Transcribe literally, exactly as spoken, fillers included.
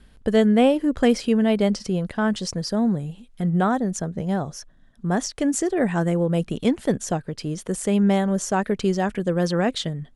But then they who place human identity in consciousness only, and not in something else, must consider how they will make the infant Socrates the same man with Socrates after the resurrection,